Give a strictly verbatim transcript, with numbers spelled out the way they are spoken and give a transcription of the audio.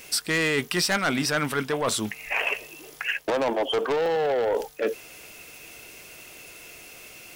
¿Qué, qué se analiza en Frente Guazú? Bueno, nosotros... Eh,